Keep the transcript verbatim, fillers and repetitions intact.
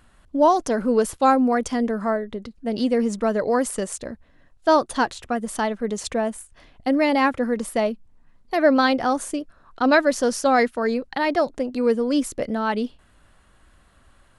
Walter, who was far more tender-hearted than either his brother or sister, felt touched by the sight of her distress, and ran after her to say, "Never mind, Elsie. I'm ever so sorry for you, and I don't think you were the least bit naughty."